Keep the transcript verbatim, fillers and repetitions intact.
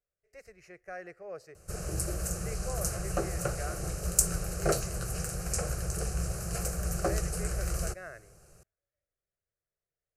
Smettete di cercare le cose, le cose le cerca, le cercano i pagani.